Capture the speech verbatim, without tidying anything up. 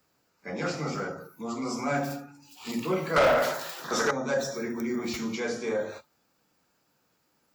Конечно же, нужно знать не только законодательство, регулирующее участие